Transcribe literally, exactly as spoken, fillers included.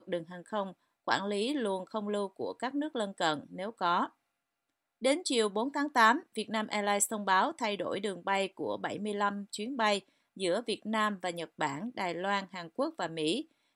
đường hàng không quản lý luồng không lưu của các nước lân cận nếu có. Đến chiều bốn tháng tám, Vietnam Airlines thông báo thay đổi đường bay của bảy mươi lăm chuyến bay giữa Việt Nam và Nhật Bản, Đài Loan, Hàn Quốc và Mỹ.